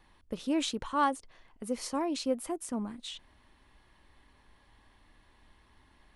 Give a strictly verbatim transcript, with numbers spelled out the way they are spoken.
But here she paused, as if sorry she had said so much.